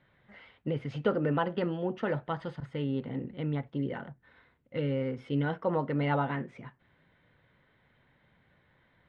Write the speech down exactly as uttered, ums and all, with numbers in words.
necesito que me marquen mucho los pasos a seguir en, en mi actividad. Eh, si no, es como que me da vagancia.